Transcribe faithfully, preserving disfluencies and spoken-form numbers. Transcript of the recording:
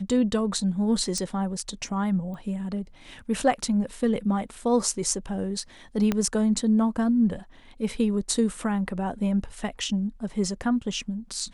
do dogs and horses if I was to try more," he added, reflecting that Philip might falsely suppose that he was going to knock under if he were too frank about the imperfection of his accomplishments.